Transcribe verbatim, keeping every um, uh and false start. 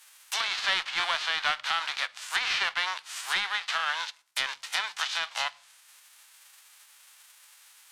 Only safe U S A dot com to get free shipping, free returns, and ten percent off.